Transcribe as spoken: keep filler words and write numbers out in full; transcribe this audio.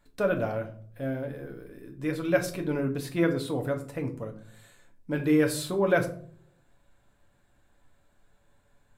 Det där. Det är så läskigt nu när du beskrev det så, för jag har inte tänkt på det. Men det är så läskigt.